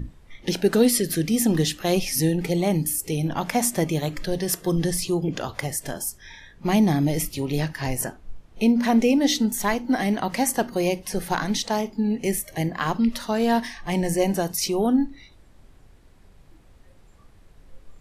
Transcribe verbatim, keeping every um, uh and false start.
Ich begrüße zu diesem Gespräch Sönke Lenz, den Orchesterdirektor des Bundesjugendorchesters. Mein Name ist Julia Kaiser. In pandemischen Zeiten ein Orchesterprojekt zu veranstalten, ist ein Abenteuer, eine Sensation.